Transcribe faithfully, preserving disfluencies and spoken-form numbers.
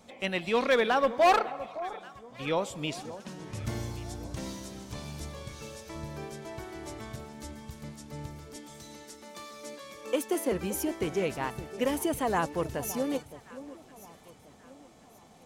en el Dios revelado por Dios mismo. Este servicio te llega gracias a la aportación